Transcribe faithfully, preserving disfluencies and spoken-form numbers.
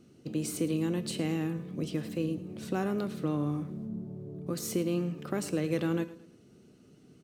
Maybe sitting on a chair with your feet flat on the floor, or sitting cross-legged on a